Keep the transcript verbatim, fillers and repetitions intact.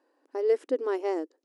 I lifted my head.